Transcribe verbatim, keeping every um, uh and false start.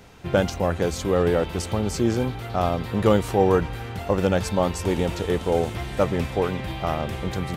benchmark as to where we are at this point in the season. Um, and going forward over the next months leading up to April, that'll be important um, in terms of